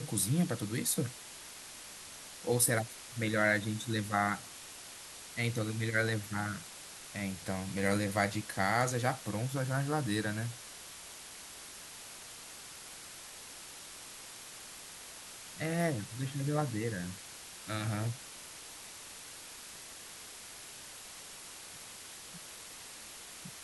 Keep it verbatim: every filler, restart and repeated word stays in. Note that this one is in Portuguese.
cozinha pra tudo isso? Ou será melhor a gente levar. É, então, melhor levar. É, então, melhor levar de casa já pronto, já na geladeira, né? É, deixa na geladeira. Aham.